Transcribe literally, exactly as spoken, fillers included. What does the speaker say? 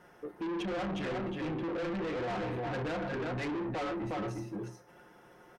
Integrated into everyday life and adapted to daily practices.